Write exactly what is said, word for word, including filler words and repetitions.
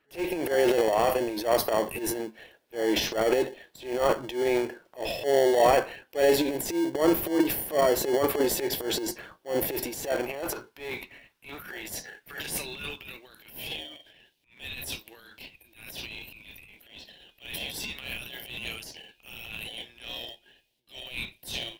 taking very little off, and the exhaust valve isn't very shrouded, so you're not doing a whole lot. But as you can see, one forty-five, say one forty-six versus one fifty-seven here, that's a big increase for just a little bit of work, a few minutes of work, and that's where you can get the increase. But if you've seen my other videos, uh, you know going to